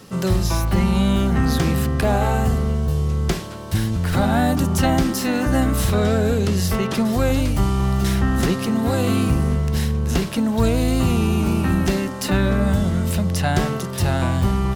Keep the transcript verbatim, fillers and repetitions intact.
Those things we've got, trying to tend to them first. They can wait, they can wait, they can wait. They turn from time to time.